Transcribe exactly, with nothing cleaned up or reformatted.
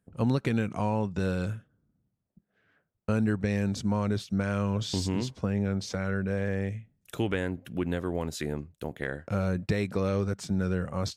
I'm looking at all the underbands. Modest Mouse mm-hmm. is playing on Saturday. Cool band. Would never want to see them. Don't care. Uh, Dayglow. That's another Austin